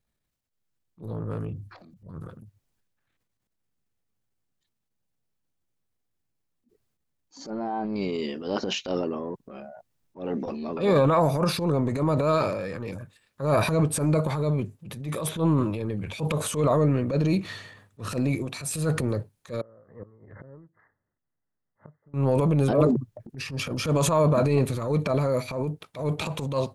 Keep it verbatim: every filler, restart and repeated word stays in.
اللهم امين. اللهم امين. بس انا يعني بدات اشتغل اهو في حوار البرمجه ده. ايوه، لا هو حوار الشغل جنب الجامعه ده يعني حاجه حاجه بتساندك، وحاجه بت- بتديك اصلا، يعني بتحطك في سوق العمل من بدري، وتخليك وتحسسك انك آه، يعني فاهم، الموضوع بالنسبه لك ايوه. مش مش مش هيبقى صعب بعدين. انت اتعودت على حاجه، اتعودت اتعودت تحط في ضغط.